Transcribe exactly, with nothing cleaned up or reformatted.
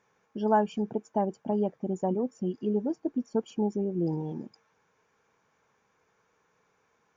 желающим представить проекты резолюций или выступить с общими заявлениями.